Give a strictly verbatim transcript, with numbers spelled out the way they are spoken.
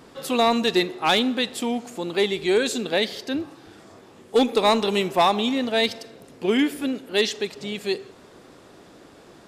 Hierzulande den Einbezug von religiösen Rechten, unter anderem im Familienrecht, prüfen respektive